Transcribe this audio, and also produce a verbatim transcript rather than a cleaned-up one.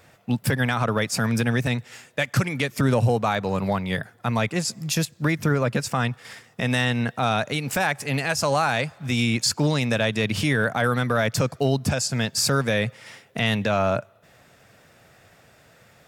figuring out how to write sermons and everything, that couldn't get through the whole Bible in one year. I'm like, it's just read through it, like it's fine. And then, uh, in fact, in S L I, the schooling that I did here, I remember I took Old Testament survey, and uh,